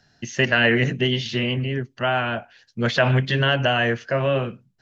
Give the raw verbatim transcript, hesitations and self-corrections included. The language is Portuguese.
E sei lá, eu herdei gene pra gostar muito de nadar. Eu ficava